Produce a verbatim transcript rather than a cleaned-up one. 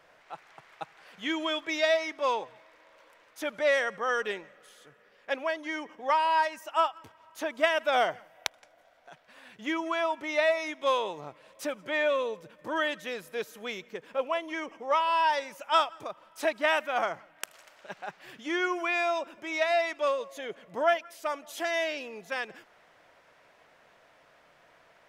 You will be able to bear burdens. And when you rise up together, you will be able to build bridges this week. When you rise up together, you will be able to break some chains and